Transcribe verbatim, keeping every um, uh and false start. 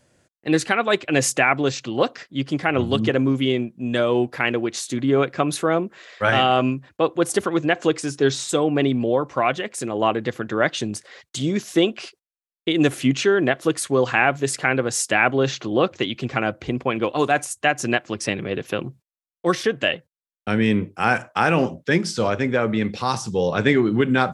And there's kind of like an established look. You can kind of mm-hmm. look at a movie and know kind of which studio it comes from. Right. Um, but what's different with Netflix is there's so many more projects in a lot of different directions. Do you think in the future Netflix will have this kind of established look that you can kind of pinpoint and go, oh, that's that's a Netflix animated film? Or should they? I mean, I, I don't think so. I think that would be impossible. I think it would not